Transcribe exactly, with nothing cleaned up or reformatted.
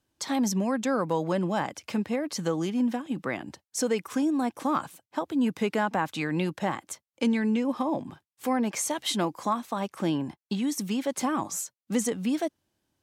Time's more durable when wet compared to the leading value brand. So they clean like cloth, helping you pick up after your new pet in your new home. For an exceptional cloth-like clean, use Viva towels. Visit Viva